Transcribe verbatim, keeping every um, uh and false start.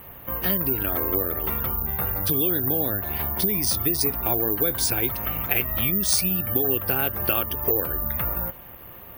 and in our world. To learn more, please visit our website at u c bogota dot org.